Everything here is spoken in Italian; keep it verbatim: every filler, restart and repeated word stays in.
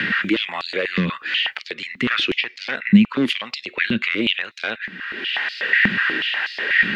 abbiamo a livello di intera società nei confronti di quella che è in realtà